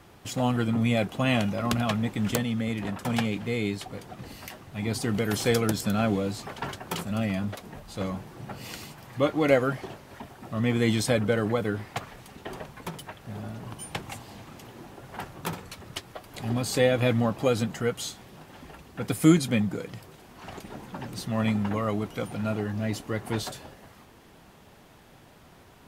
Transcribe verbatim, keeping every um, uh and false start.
Much longer than we had planned. I don't know how Nick and Jenny made it in twenty-eight days, but I guess they're better sailors than I was, than I am. So, but whatever. Or maybe they just had better weather. Uh, I must say I've had more pleasant trips, but the food's been good. This morning Laura whipped up another nice breakfast.